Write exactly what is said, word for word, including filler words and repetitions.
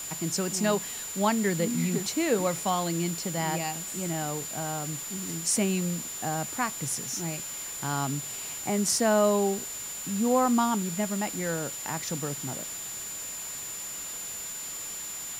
And so it's yeah. no wonder that you too are falling into that, yes. you know, um, mm-hmm. same uh, practices. Right. Um, and so your mom, you've never met your actual birth mother.